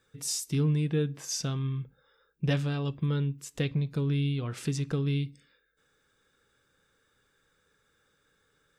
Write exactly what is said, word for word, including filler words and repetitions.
It still needed some development technically or physically.